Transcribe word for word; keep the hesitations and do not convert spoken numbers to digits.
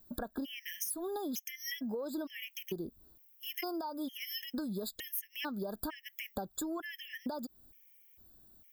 ಪ್ರಕ್ರಿಯೆ ಸುಮ್ಮನೆ ಇಷ್ಟು ಗೋಜಲು ಮಾಡಿದ್ದೀರಿ. ಇದರಿಂದಾಗಿ ಇದು ಎಷ್ಟು ವ್ಯರ್ಥ ಆಗುತ್ತೆ.